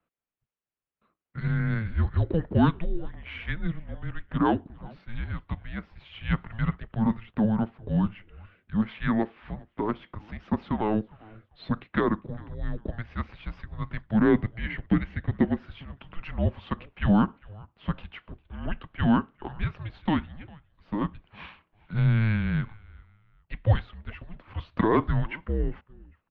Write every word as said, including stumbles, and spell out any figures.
É, eu, eu concordo em gênero, número e grau com você. Eu também assisti a primeira temporada de Tower of God. Eu achei ela fantástica, sensacional. Só que, cara, quando eu comecei a assistir a segunda temporada, bicho, parecia que eu tava assistindo tudo de novo, só que pior. Só que, tipo, muito pior. A mesma historinha, sabe? É... E, pô, isso me deixou muito frustrado. Eu, tipo,